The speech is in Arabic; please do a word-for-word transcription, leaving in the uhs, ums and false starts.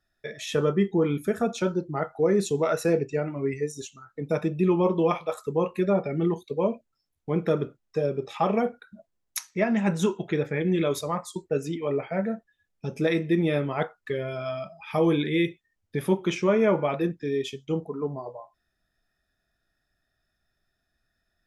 الشبابيك والفخد شدت معاك كويس وبقى ثابت، يعني ما بيهزش معاك. انت هتديله برضو واحدة اختبار كده، هتعمل له اختبار وانت بت بتحرك، يعني هتزقه كده فاهمني. لو سمعت صوت تزيق ولا حاجة هتلاقي الدنيا معاك. آه، حاول ايه تفك شوية وبعدين تشدهم كلهم مع بعض.